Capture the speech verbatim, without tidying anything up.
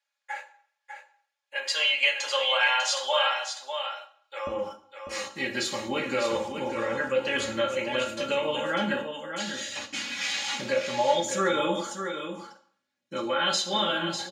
until you get to the last last one. So, so yeah, this one would go would over go under, but there's nothing left to go over under. Over under. I got them all through through. The last ones.